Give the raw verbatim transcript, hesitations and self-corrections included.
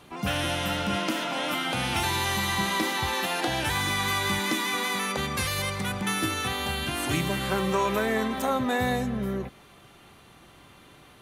Fui bajando lentamente